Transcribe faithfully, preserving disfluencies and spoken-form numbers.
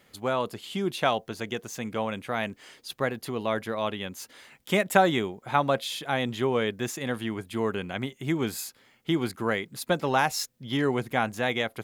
as well. It's a huge help as I get this thing going and try and spread it to a larger audience. Can't tell you how much I enjoyed this interview with Jordan. I mean, he was he was great. Spent the last year with Gonzaga after